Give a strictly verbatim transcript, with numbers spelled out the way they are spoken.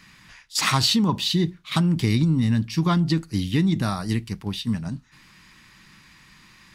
사심 없이 한 개인이 내는 주관적 의견이다 이렇게 보시면은